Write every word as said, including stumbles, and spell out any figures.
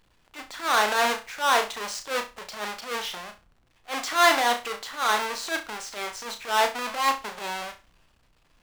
after time I have tried to escape the temptation, and time after time the circumstances drive me back again.